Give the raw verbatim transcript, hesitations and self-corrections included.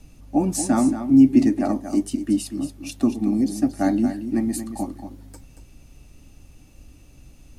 Он сам не передал эти письма, чтобы мы разобрали их на Месткове.